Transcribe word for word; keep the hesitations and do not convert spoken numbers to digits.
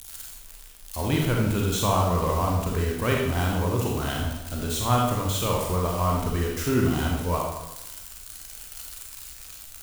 I'll leave him to decide whether I'm to be a great man or a little man, and decide for myself whether I'm to be a true man or